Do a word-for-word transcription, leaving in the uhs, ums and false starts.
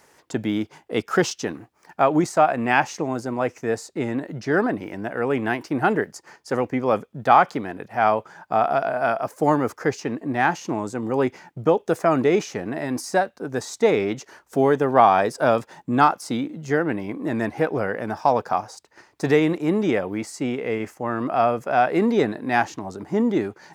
to be a Christian. Uh, we saw a nationalism like this in Germany in the early nineteen hundreds. Several people have documented how uh, a, a form of Christian nationalism really built the foundation and set the stage for the rise of Nazi Germany and then Hitler and the Holocaust. Today in India, we see a form of uh, Indian nationalism, Hindu